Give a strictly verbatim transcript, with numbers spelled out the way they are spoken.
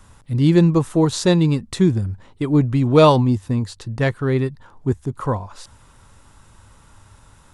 And even before sending it to them, it would be well, methinks, to decorate it with the cross.